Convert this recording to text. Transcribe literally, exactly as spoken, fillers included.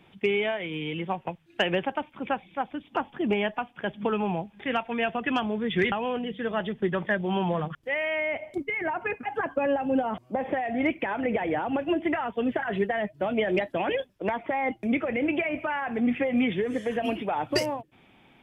et les enfants. Ça, ça, passe, ça, ça, ça se passe très bien, il n'y a pas de stress pour le moment. C'est la première fois que maman veut jouer. Là, on est sur le Radio Freedom, c'est un bon moment là. Écoutez, là, on peut faire la colle là, Mouna. Ben, c'est lui, les câbles, les gars. Moi, comme petit garçon, je suis joué dans l'instant, mais je m'y attends. On a fait, je ne connais pas, mais je fais mes jeux, je fais mon petit garçon.